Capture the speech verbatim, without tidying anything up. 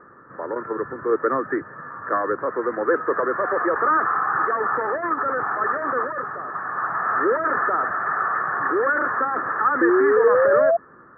Balón sobre punto de penalti. Cabezazo de Modesto, cabezazo hacia atrás. Y autogol del Español de Huertas. Huertas. Huertas ha metido la pelota.